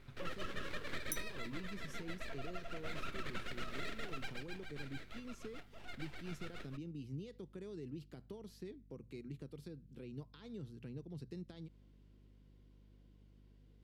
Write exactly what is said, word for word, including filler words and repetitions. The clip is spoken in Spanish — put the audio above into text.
Y el dieciséis hereda todo esto de su abuelo o el abuelo, que era Luis quince. Luis quince era también bisnieto, creo, de Luis catorce, porque Luis catorce reinó años, reinó como setenta años.